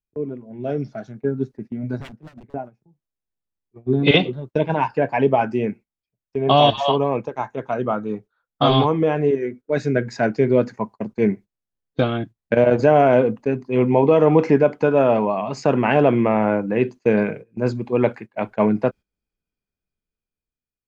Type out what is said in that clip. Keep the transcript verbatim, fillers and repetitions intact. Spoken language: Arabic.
شغل الاونلاين، فعشان كده دوست فيه. وانت سالتني قبل كده على شغل الاونلاين، ايه. قلت لك انا هحكي لك عليه بعدين. قلت لي انت اه على الشغل، اه انا قلت لك هحكي لك عليه بعدين. اه المهم يعني كويس انك سالتني دلوقتي، فكرتني. تمام. آه، زي ما ابتدى الموضوع الريموتلي ده ابتدى واثر معايا لما لقيت آه، ناس بتقول لك اكونتات